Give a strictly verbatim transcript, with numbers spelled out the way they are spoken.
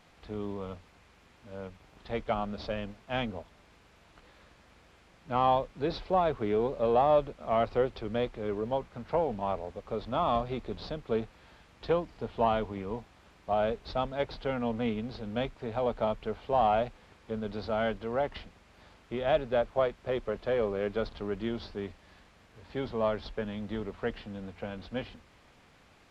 to uh, uh, take on the same angle. Now, this flywheel allowed Arthur to make a remote control model, because now he could simply tilt the flywheel by some external means and make the helicopter fly in the desired direction. He added that white paper tail there just to reduce the fuselage spinning due to friction in the transmission.